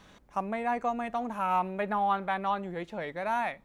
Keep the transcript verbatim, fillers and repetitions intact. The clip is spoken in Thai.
ทำไม่ได้ก็ไม่ต้องทำไปนอนไปนอนอยู่เฉยๆก็ได้